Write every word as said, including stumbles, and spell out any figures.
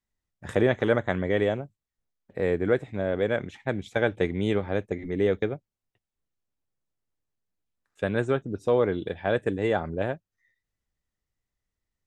خليني اكلمك عن مجالي انا. آه، دلوقتي احنا بقينا، مش احنا بنشتغل تجميل وحالات تجميليه وكده. فالناس دلوقتي بتصور ال- الحالات اللي هي عاملاها.